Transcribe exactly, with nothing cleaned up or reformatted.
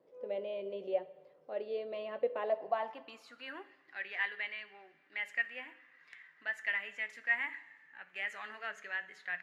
तो मैंने नहीं लिया। और ये मैं यहाँ पे पालक उबाल के पीस चुकी हूँ और ये आलू मैंने वो मैश कर दिया है। बस कढ़ाई चढ़ चुका है, अब गैस ऑन होगा, उसके बाद स्टार्ट